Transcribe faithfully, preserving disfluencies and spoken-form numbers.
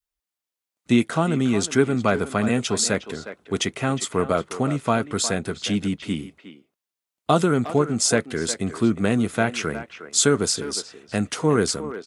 The economy is driven by the financial sector, which accounts for about twenty-five percent of G D P. Other important sectors include manufacturing, services, and tourism,